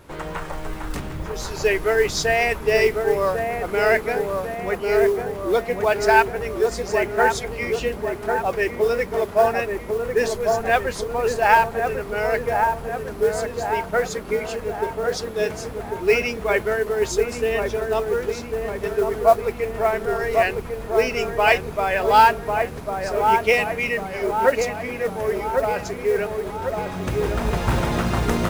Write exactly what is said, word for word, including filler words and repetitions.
This is a very sad day for America. When you look at what's happening, this is a persecution of a political opponent. This was never supposed to happen in America. This is the persecution of the person that's leading by very, very substantial numbers in the Republican primary and leading Biden by a lot. So you can't beat him, you persecute him or you prosecute him.